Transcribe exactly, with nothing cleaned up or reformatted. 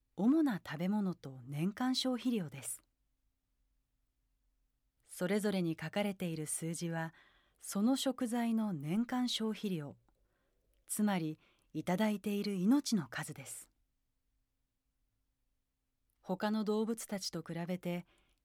主な食べ物と年間消費量です。それぞれに書かれている数字は、その食材の年間消費量、つまりいただいている命の数です。他の動物たちと比べて、